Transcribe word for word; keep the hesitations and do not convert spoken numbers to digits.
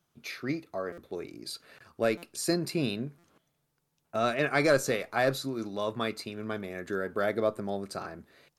treat our employees. Like Centene, uh, and I gotta say, I absolutely love my team and my manager. I brag about them all the time.